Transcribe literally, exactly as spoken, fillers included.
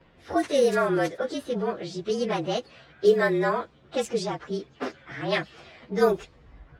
Frotter les mains en mode ok c'est bon, j'ai payé ma dette et maintenant qu'est-ce que j'ai appris? Rien. Donc